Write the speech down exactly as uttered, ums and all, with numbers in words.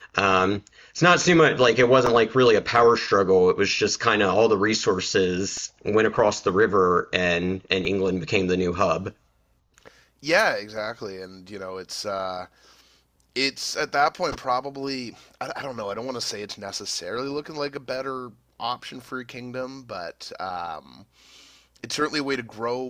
Um, it's not so much like it wasn't like really a power struggle. It was just kind of all the resources went across the river, and and England became the new hub. Yeah, exactly. And you know, it's uh, it's at that point probably I, I don't know. I don't want to say it's necessarily looking like a better option for a kingdom, but um, it's certainly a way to grow